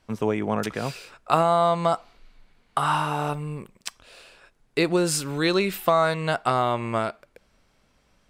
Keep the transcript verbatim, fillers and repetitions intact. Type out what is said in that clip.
the way you wanted to go? Um, um, it was really fun. Um,